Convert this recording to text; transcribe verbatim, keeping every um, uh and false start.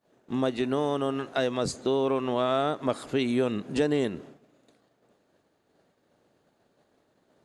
मजनून अय मस्तूर व मख्फी जनीन।